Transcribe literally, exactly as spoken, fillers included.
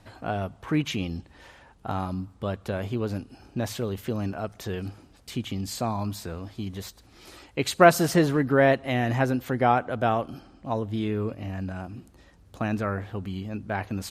uh, preaching, um, but uh, he wasn't necessarily feeling up to teaching Psalms, so he just expresses his regret and hasn't forgot about all of you, and um, plans are he'll be in, back in the